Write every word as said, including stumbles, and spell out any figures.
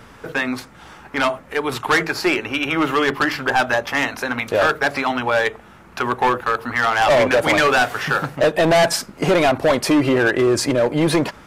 things, you know, it was great to see it. He he was really appreciative to have that chance. And I mean, yeah. Kirk, that's the only way to record Kirk from here on out. Oh, we, we know that for sure. and, and that's hitting on point two here is, you know, using